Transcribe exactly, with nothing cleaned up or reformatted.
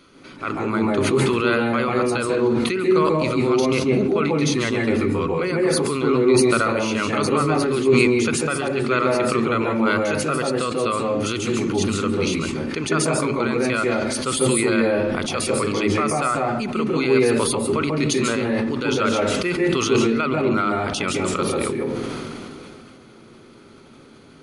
argumentów, które mają na celu tylko i wyłącznie upolitycznianie tych wyborów. My jako Wspólny Lublin staramy się rozmawiać z ludźmi, przedstawiać deklaracje programowe, przedstawiać to, co w życiu publicznym zrobiliśmy. Tymczasem konkurencja stosuje ciosy poniżej pasa i próbuje w sposób polityczny uderzać w tych, którzy dla Lublina ciężko pracują.